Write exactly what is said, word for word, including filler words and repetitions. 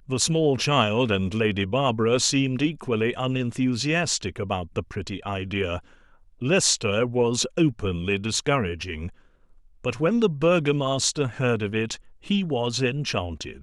The small child and Lady Barbara seemed equally unenthusiastic about the pretty idea. Leicester was openly discouraging. But when the burgomaster heard of it, he was enchanted.